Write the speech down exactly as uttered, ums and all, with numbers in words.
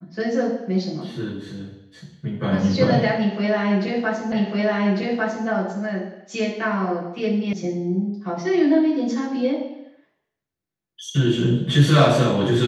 所以这没什么。是是是，明白可是觉得明白。等下你回来，你就会发现你回来，你就会发现到真的街道店面前好像有那么一点差别。是是，其实啊是啊，我就是